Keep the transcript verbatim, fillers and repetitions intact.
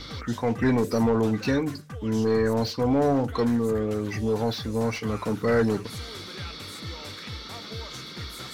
plus complet, notamment le week-end. Mais en ce moment, comme euh, je me rends souvent chez ma compagne,